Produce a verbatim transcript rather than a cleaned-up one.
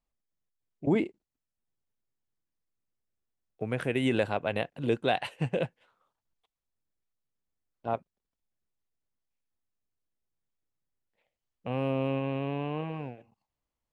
อุ้ยผมไม่เคยได้ยินเลยครับอันเนี้ยลึกแหละครับอืม